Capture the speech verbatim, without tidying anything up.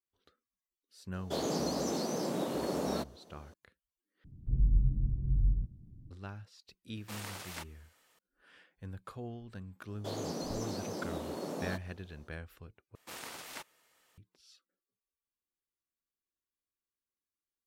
Snow was dark. The last evening of the year, in the cold and gloom, a poor little girl, bareheaded and barefoot,